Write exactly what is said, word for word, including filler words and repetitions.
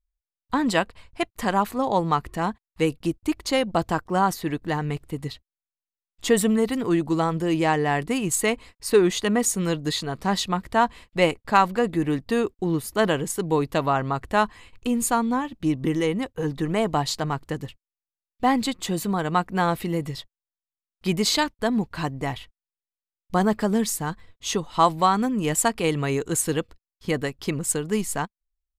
Ancak hep taraflı olmakta ve gittikçe bataklığa sürüklenmektedir. Çözümlerin uygulandığı yerlerde ise söğüşleme sınır dışına taşmakta ve kavga gürültü uluslararası boyuta varmakta, insanlar birbirlerini öldürmeye başlamaktadır. Bence çözüm aramak nafiledir. Gidişat da mukadder. Bana kalırsa şu Havva'nın yasak elmayı ısırıp ya da kim ısırdıysa,